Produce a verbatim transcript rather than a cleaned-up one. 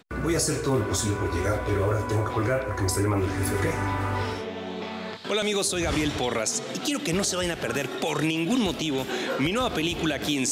Voy a hacer todo lo posible por llegar, pero ahora tengo que colgar porque me está llamando el jefe, ¿ok? Hola amigos, soy Gabriel Porras y quiero que no se vayan a perder por ningún motivo mi nueva película aquí en